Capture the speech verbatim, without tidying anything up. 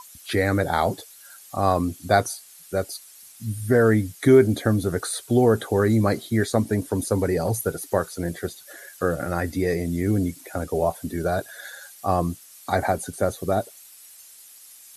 jam it out. Um, that's that's very good in terms of exploratory. You might hear something from somebody else that it sparks an interest or an idea in you, and you can kind of go off and do that. Um, I've had success with that.